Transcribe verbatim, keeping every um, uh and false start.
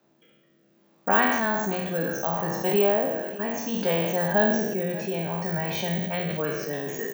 Brighthouse Networks offers video, high-speed data, home security and automation, and voice services.